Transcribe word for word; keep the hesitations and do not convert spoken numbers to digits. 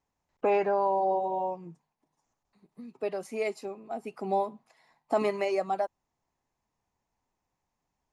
pero, pero sí he hecho así como también media maratón.